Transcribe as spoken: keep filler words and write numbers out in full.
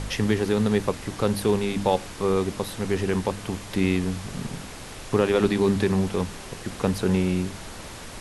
invece secondo me fa più canzoni pop eh, che possono piacere un po' a tutti, pure a livello di contenuto, fa più canzoni